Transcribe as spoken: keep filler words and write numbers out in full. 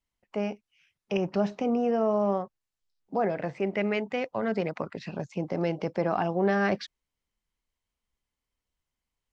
Te- eh, ¿tú has tenido, bueno, recientemente, o no tiene por qué ser recientemente, pero alguna